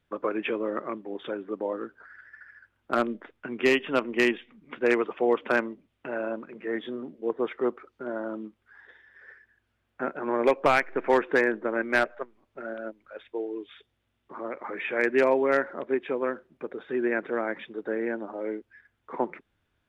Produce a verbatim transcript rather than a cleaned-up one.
about each other on both sides of the border. And engaging, I've engaged today was the fourth time um, engaging with this group. Um, and when I look back, the first day that I met them, um, I suppose how, how shy they all were of each other, but to see the interaction today and how comfortable